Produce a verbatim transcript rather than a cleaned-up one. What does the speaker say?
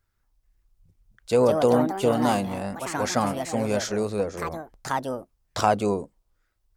结果都是就是那一年，我上中学十六岁的时候，他就他就